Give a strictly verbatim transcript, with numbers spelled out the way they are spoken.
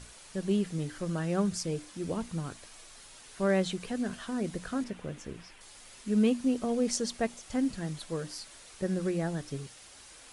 Believe me, for my own sake, you ought not, for as you cannot hide the consequences, you make me always suspect ten times worse than the reality.